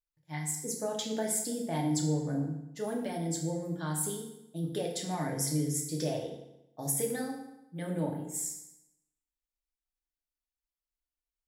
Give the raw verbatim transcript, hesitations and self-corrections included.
The cast is brought to you by Steve Bannon's War Room. Join Bannon's War Room posse and get tomorrow's news today. All signal, no noise.